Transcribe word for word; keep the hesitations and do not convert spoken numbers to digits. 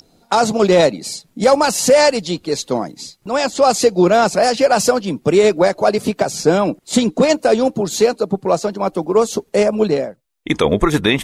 as mulheres. E é uma série de questões. Não é só a segurança, é a geração de emprego, é a qualificação. cinquenta e um por cento da população de Mato Grosso é mulher. Então, o presidente